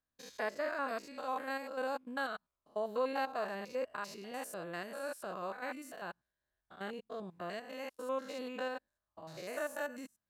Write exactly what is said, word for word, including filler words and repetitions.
त्याच्या कामाची तोखणाय करप ना हो गोंय येवपाराचेर आशिल्ल्या सगळ्यांचो सहकार दिसता आनी कंपन्यांतले चडशे लीडर अशेच आसात दिसता.